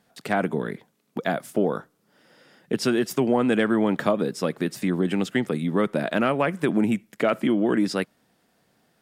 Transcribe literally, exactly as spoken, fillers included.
category at four. It's a, it's the one that everyone covets. Like, it's the original screenplay. You wrote that. And I liked that when he got the award, he's like,